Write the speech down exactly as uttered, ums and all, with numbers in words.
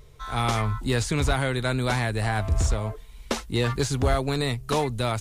Um, yeah, as soon as I heard it, I knew I had to have it. So, yeah, this is where I went in. Gold Dust.